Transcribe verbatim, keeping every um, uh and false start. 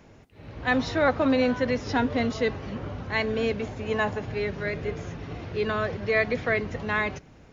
I'm sure coming into this championship, I may be seen as a favorite. It's, you know, there are different narratives.